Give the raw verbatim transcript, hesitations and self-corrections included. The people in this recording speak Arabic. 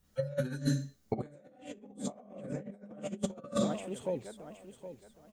معيش فلوس خالص.